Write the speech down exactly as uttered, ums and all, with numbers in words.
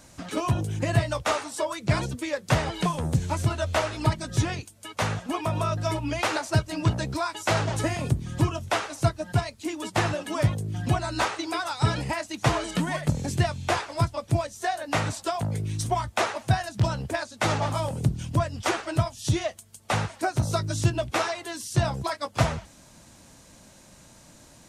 Cool, it ain't no puzzle, so he got to be a damn fool. I slid up on him like a G, with my mug on me, I slapped him with the Glock seventeen. Who the fuck the sucker think he was dealing with? When I knocked him out, I unhasty for his grip, and stepped back and watched my point set, a nigga stoked me. Sparked up a fattest button, passed it to my homie. Wasn't tripping off shit, cause the sucker shouldn't have played himself like a punk.